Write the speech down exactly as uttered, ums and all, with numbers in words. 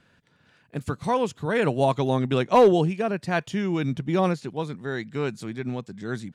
And for Carlos Correa to walk along and be like, oh, well, he got a tattoo, and to be honest, it wasn't very good, so he didn't want the jersey.